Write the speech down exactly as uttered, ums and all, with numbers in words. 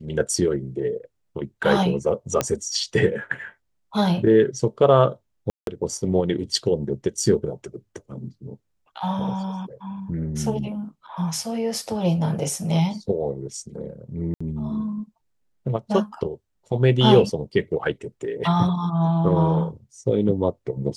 みんな強いんで、もう一回はい。こうざ挫折して、はい。で、そこからこう相撲に打ち込んでって強くなっていくって感じの話ですね。ああ、うそういん。う、あ、そういうストーリーなんですね。そうですね。うん。あなんかちょなんか、っとコメディはい。要素も結構入ってて、うああ、ん。そういうのもあって面